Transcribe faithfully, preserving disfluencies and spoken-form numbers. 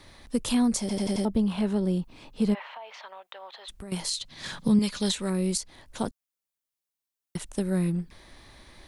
The Countess, sobbing heavily, hid her face on her daughter's breast, while Nicholas rose, clutched, left the room.